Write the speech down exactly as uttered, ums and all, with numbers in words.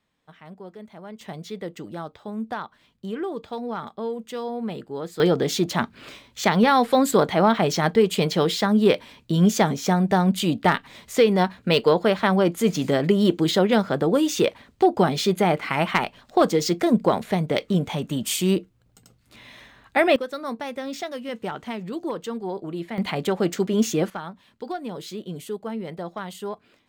韩国跟台湾船只的主要通道一路通往欧洲、美国所有的市场，想要封锁台湾海峡对全球商业影响相当巨大，所以呢，美国会捍卫自己的利益不受任何的威胁，不管是在台海或者是更广泛的印太地区。而美国总统拜登上个月表态，如果中国武力犯台就会出兵协防。不过纽时引述官员的话说，